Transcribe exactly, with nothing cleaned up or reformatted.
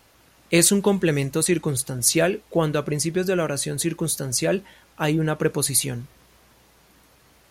Es un complemento circunstancial cuando a principios de la oración circunstancial hay una preposición.